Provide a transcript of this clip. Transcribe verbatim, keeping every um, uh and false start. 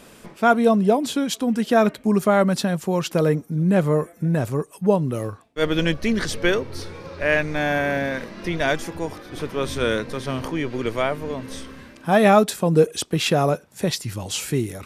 Fabian Jansen stond dit jaar op de boulevard met zijn voorstelling Never Never Wonder. We hebben er nu tien gespeeld en uh, tien uitverkocht. Dus het was, uh, het was een goede boulevard voor ons. Hij houdt van de speciale festivalsfeer.